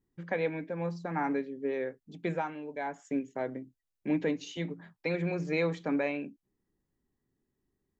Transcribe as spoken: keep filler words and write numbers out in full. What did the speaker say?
Eu ficaria muito emocionada de ver, de pisar num lugar assim, sabe? Muito antigo. Tem os museus também.